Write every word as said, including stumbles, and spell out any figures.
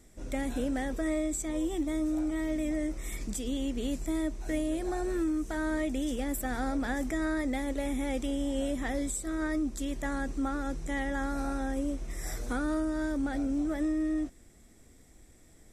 ഹിമവശൈലങ്ങളിൽ ജീവിത പ്രേമം പാടിയ സമഗാനലഹരി ഹർഷാഞ്ജിതാത്മാക്കളായി ആ മൺവൻ